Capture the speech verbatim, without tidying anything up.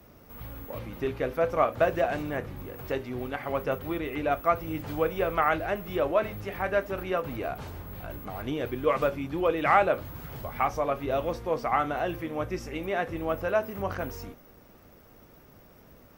وفي تلك الفترة بدأ النادي يتجه نحو تطوير علاقاته الدولية مع الأندية والاتحادات الرياضية المعنية باللعبة في دول العالم، فحصل في أغسطس عام ألف وتسعمائة وثلاث وخمسين